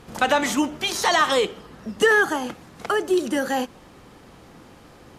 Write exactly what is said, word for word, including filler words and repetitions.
Madame, je vous pisse à l'arrêt. De Ray, Odile de Ray.